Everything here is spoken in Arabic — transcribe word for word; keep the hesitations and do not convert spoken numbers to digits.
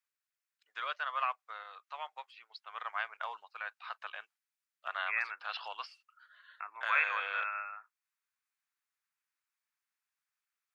دلوقتي أنا بالعب طبعا بابجي مستمرة معايا من أول ما طلعت حتى الآن، أنا ما جامد. سبتهاش خالص. على الموبايل آه، ولا